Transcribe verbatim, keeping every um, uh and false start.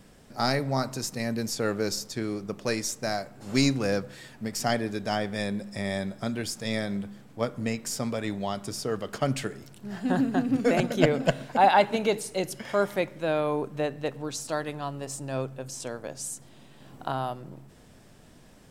I want to stand in service to the place that we live. I'm excited to dive in and understand what makes somebody want to serve a country. Thank you. I, I think it's it's perfect, though, that, that we're starting on this note of service. Um,